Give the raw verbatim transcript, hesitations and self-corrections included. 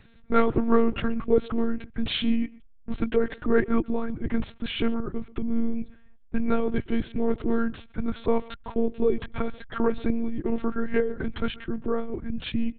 Malcolm Road turned westward, and she was a dark gray outline against the shimmer of the moon. And now they faced northwards, and the soft, cold light passed caressingly over her hair and touched her brow and cheek.